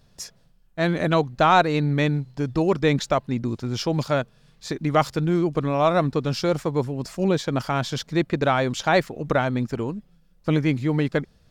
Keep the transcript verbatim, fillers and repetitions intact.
En, en ook daarin men de doordenkstap niet doet. Dus sommigen die wachten nu op een alarm tot een server bijvoorbeeld vol is en dan gaan ze een scriptje draaien om schijvenopruiming te doen. Dan denk ik, joh, maar je kan